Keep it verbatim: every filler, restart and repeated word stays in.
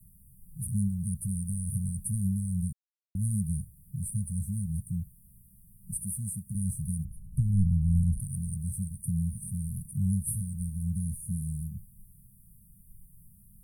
Of nemen we twee dagen na twee maanden geleden, dus dat was jammer, toen is de vicepresident parlement en de zaak nog, uh, nog verder een beetje